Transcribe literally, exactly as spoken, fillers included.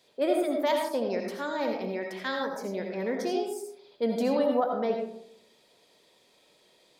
It is investing your time and your talents and your energies in doing what makes